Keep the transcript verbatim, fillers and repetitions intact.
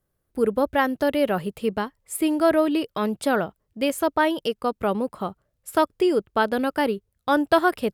ପୂର୍ବପ୍ରାନ୍ତରେ ରହିଥିବା ସିଙ୍ଗରୌଲି ଅଞ୍ଚଳ ଦେଶ ପାଇଁ ଏକ ପ୍ରମୁଖ ଶକ୍ତି ଉତ୍ପାଦନକାରୀ ଅନ୍ତଃକ୍ଷେତ୍ର ।